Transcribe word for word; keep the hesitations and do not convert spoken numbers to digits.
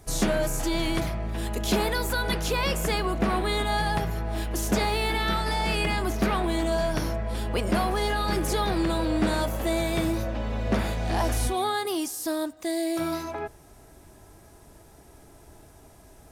Trusted, the candles on the cake say we're growing up. We're staying out late and we're throwing up. We know it all and don't know nothing at twenty something.